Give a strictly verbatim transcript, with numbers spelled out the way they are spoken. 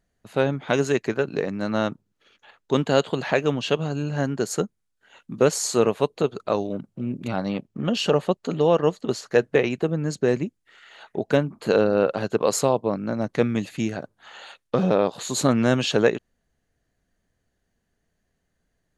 فاهم حاجة زي كده، لأن أنا كنت هدخل حاجة مشابهة للهندسة، بس رفضت ب- أو م- يعني مش رفضت اللي هو الرفض، بس كانت بعيدة بالنسبة لي، وكانت آه، هتبقى صعبة إن أنا أكمل فيها، آه، خصوصا إن أنا مش هلاقي